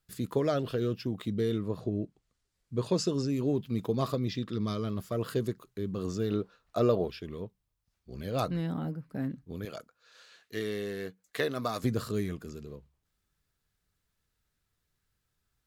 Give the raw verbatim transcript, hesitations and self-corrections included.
לפי כל ההנחיות שהוא קיבל וכו', בחוסר זהירות מקומה חמישית למעלה נפל חבק ברזל על הראש שלו, הוא נהרג. נהרג, כן. הוא נהרג. כן, המעביד אחראי על כזה דבר.